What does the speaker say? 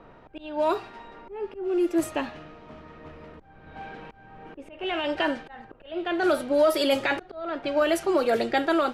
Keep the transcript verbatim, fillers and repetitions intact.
Digo, ay, qué bonito está. Y sé que le va a encantar, porque le encantan los búhos y le encanta todo lo antiguo. Él es como yo, le encantan lo,